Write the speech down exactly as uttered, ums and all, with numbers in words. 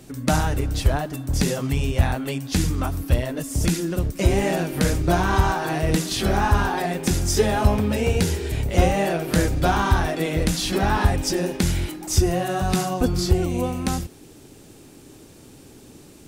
Everybody tried to tell me I made you my fantasy. Look, everybody tried to tell me. Everybody tried to tell but me. You were my